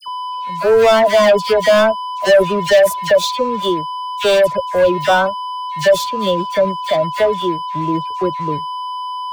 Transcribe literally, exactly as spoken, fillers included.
ꯒꯣꯋꯥ ꯔꯥꯖ꯭ꯌꯗ ꯀꯣꯔꯕꯤꯚꯦꯛꯁ ꯚꯦꯛꯁꯤꯟꯒꯤ ꯄꯦꯗ ꯑꯣꯏꯕ ꯚꯦꯛꯁꯤꯅꯦꯁꯟ ꯁꯦꯟꯇꯔꯒꯤ ꯂꯤꯁ꯭ꯠ ꯎꯠꯂꯨ꯫